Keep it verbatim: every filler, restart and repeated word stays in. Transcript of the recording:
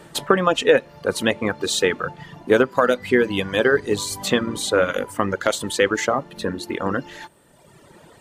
That's pretty much it that's making up this saber. The other part up here, the emitter, is Tim's uh, from the Custom Saber Shop. Tim's the owner.